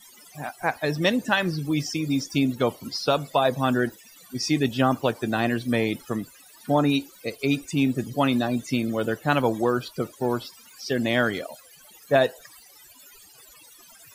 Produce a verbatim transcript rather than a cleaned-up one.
as many times as we see these teams go from sub five hundred, we see the jump like the Niners made from twenty eighteen to twenty nineteen, where they're kind of a worst to first scenario. That